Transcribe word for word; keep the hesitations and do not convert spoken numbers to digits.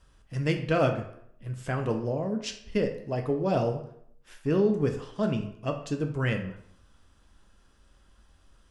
And they dug and found a large pit like a well, filled with honey up to the brim.